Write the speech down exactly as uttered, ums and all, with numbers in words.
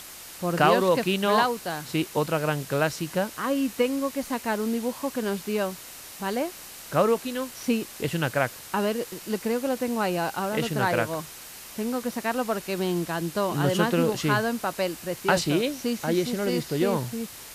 Por Kaoru Dios, Okino, qué flauta. Sí, otra gran clásica. Ay, tengo que sacar un dibujo que nos dio, ¿vale? ¿Kaoru Okino? Sí. Es una crack. A ver, creo que lo tengo ahí, ahora es lo traigo. Tengo que sacarlo porque me encantó. Nosotros, Además, dibujado sí. en papel, precioso. ¿Ah, sí? Sí, sí, Ay, ese sí, no lo he visto sí, yo. Sí, sí.